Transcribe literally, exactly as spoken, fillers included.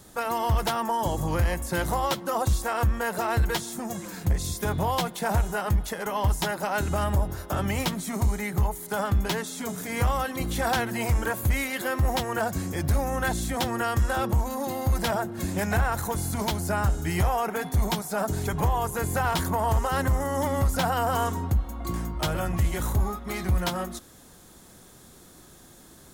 به آدم ها و اعتقاد داشتم به قلبشون، اشتباه کردم که راز قلبم و همین جوری گفتم بهشون. خیال میکردیم رفیقمونن، یه دونشونم نبودن. یه نخ و سوزم بیار به دوزم که باز زخما منوزم. الان دیگه خوب میدونم